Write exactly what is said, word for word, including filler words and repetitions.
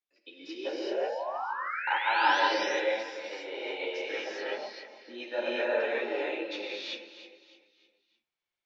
Y de repente